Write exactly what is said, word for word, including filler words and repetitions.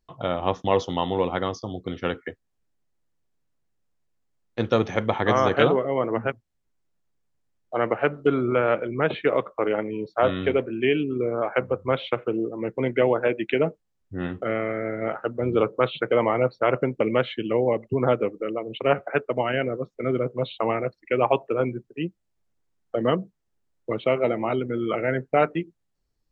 آه، هاف ماراثون معمول ولا حاجه مثلا ممكن نشارك فيها. انت بتحب حاجات اه زي كده؟ حلو قوي. انا بحب انا بحب ال- المشي اكتر، يعني ساعات امم. كده بالليل آه، احب اتمشى في ال- لما يكون الجو هادي كده. امم. آه، احب انزل اتمشى كده مع نفسي. عارف انت المشي اللي هو بدون هدف ده، لا مش رايح في حته معينه، بس نازل اتمشى مع نفسي كده، احط الهاند فري. تمام. واشغل يا معلم الاغاني بتاعتي،